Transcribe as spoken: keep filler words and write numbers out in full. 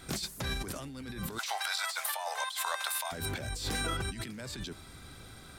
with unlimited virtual visits and follow-ups for up to five pets. You can message a